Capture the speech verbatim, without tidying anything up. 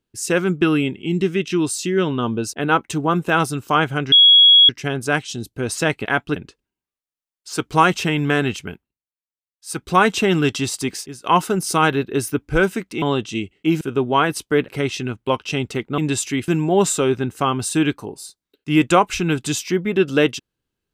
seven billion individual serial numbers and up to one thousand five hundred transactions per second applicant. Supply chain management. Supply chain logistics is often cited as the perfect analogy even for the widespread application of blockchain technology industry, even more so than pharmaceuticals. The adoption of distributed ledger